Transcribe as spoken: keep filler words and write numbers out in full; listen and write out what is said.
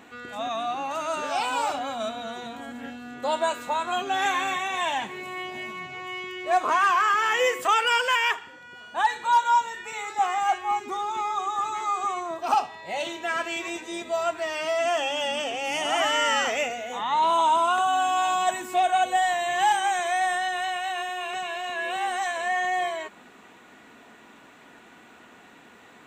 তবে সরলে এ ভাই সরলে এই গরম দিলে বন্ধু এই নারীর জীবনে আর সরলে